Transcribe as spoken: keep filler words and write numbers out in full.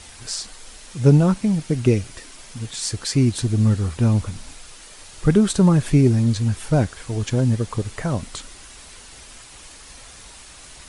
The knocking at the gate, which succeeds to the murder of Duncan, produced in my feelings an effect for which I never could account.